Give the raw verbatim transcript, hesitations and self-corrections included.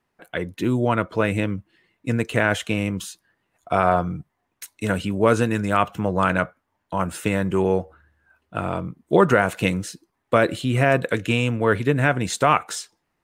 I do want to play him in the cash games. Um, you know, he wasn't in the optimal lineup on FanDuel um, or DraftKings, but he had a game where he didn't have any stocks.